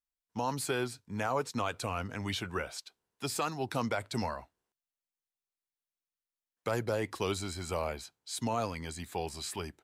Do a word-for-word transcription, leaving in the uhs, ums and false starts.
Mom says now it's nighttime and we should rest. The sun will come back tomorrow. Bei Bei closes his eyes, smiling as he falls asleep.